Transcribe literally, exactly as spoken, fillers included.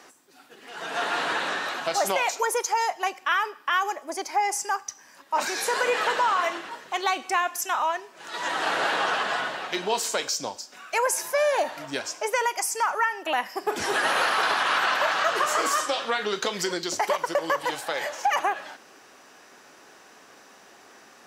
Her was, there, was it her, like, um, I want, was it her snot? Or did somebody come on and, like, dab snot on? It was fake snot. It was fake? Yes. Is there, like, a snot wrangler? It's a snot wrangler comes in and just dumps it all over your face. Yeah.